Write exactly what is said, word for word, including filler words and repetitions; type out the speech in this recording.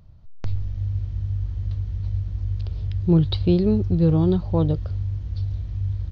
мультфильм бюро находок